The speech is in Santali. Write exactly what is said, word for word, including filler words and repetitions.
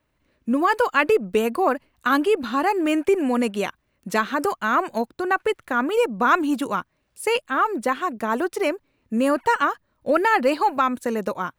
ᱱᱚᱶᱟ ᱫᱚ ᱟᱹᱰᱤ ᱵᱮᱜᱚᱨ ᱟᱸᱜᱤᱵᱷᱟᱨᱟᱱ ᱢᱮᱱᱛᱮᱧ ᱢᱚᱱᱮ ᱜᱮᱭᱟ ᱡᱟᱦᱟᱸ ᱫᱚ ᱟᱢ ᱚᱠᱛᱚ ᱱᱟᱹᱯᱤᱛ ᱠᱟᱹᱢᱤ ᱨᱮ ᱵᱟᱢ ᱦᱤᱡᱩᱜᱼᱟ ᱥᱮ ᱟᱢ ᱡᱟᱦᱟᱸ ᱜᱟᱞᱚᱪ ᱨᱮᱢ ᱱᱮᱣᱛᱟᱜᱼᱟ ᱚᱱᱟ ᱨᱮᱦᱚᱸ ᱵᱟᱢ ᱥᱮᱞᱮᱫᱚᱜᱼᱟ ᱾